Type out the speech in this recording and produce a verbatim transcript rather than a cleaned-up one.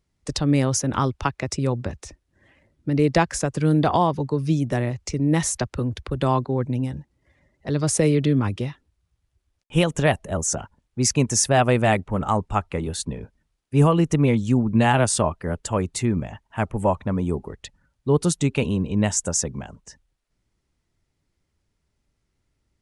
tar med oss en alpacka till jobbet. Men det är dags att runda av och gå vidare till nästa punkt på dagordningen. Eller vad säger du, Magge? Helt rätt, Elsa. Vi ska inte sväva iväg på en alpacka just nu. Vi har lite mer jordnära saker att ta itu med här på Vakna med yoghurt. Låt oss dyka in i nästa segment.